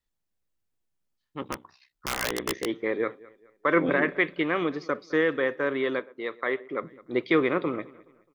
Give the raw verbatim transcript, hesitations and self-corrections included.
हाँ, ये भी सही कह रहे हो। पर ब्रैड पिट की ना मुझे सबसे बेहतर ये लगती है फाइट क्लब, देखी होगी ना तुमने।